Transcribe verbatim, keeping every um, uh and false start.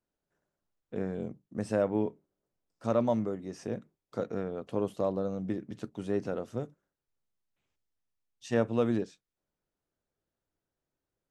Ee, mesela bu Karaman bölgesi, Ka- e, Toros Dağları'nın bir, bir tık kuzey tarafı şey yapılabilir.